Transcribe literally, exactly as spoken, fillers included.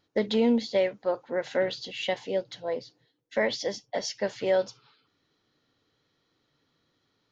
The Domesday Book refers to Sheffield twice, first as Escafeld.